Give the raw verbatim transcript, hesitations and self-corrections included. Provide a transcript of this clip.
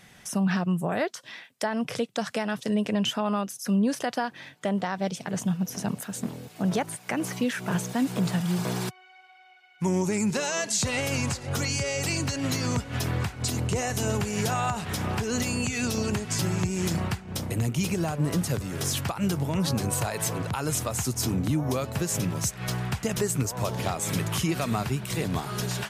haben wollt, dann klickt doch gerne auf den Link in den Shownotes zum Newsletter, denn da werde ich alles nochmal zusammenfassen. Und jetzt ganz viel Spaß beim Interview. Moving the chains, creating the new. Together we are building unity. Energiegeladene Interviews, spannende Brancheninsights und alles, was du zu New Work wissen musst. Der Business Podcast mit Kira Marie Kremer.